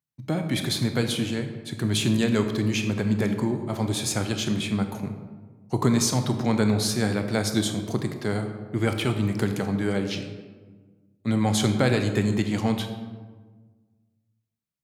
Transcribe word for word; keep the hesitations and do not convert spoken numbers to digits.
Pas puisque ce n'est pas le sujet, ce que M. Niel a obtenu chez Mme Hidalgo avant de se servir chez M. Macron, reconnaissante au point d'annoncer à la place de son protecteur l'ouverture d'une école quarante-deux à Alger. On ne mentionne pas la litanie délirante